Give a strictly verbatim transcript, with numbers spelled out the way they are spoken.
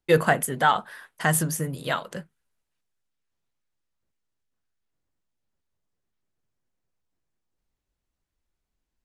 越快知道它是不是你要的。